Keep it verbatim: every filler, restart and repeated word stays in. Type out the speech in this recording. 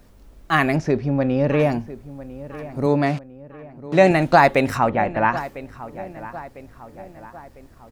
อ่านหนังสือพิมพ์วันนี้เรื่องรู้ไหมเรื่องนั้นกลายเป็นข่าวใหญ่ไปละ